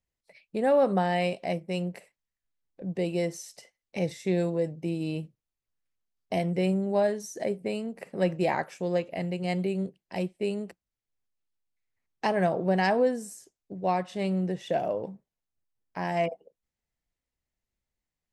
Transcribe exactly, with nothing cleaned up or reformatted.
You know what my, I think, biggest issue with the ending was, I think, like the actual like ending ending, I think, I don't know, when I was watching the show, I